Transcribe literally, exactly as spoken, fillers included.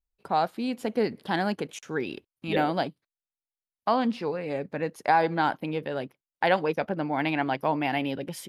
coffee, it's like a kind of like a treat, you know, Yeah. like I'll enjoy it, but it's I'm not thinking of it like I don't wake up in the morning and I'm like, oh man, I need like a